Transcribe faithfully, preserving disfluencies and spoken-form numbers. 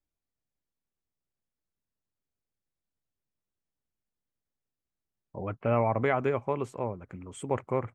هو انت لو عربيه عاديه خالص اه، لكن لو سوبر كار